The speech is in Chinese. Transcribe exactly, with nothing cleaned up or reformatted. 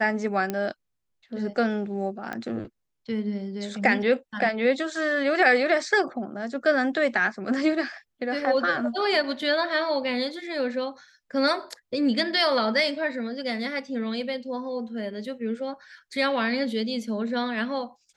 单机玩的，就是对更多吧，就是对对对，肯定是感觉这样。感觉就是有点儿有点儿社恐的，就跟人对打什么的，有点儿有点儿对，我对害怕呢。我也不觉得还好，我感觉就是有时候可能诶你跟队友老在一块儿什么，就感觉还挺容易被拖后腿的。就比如说之前玩那个绝地求生，然后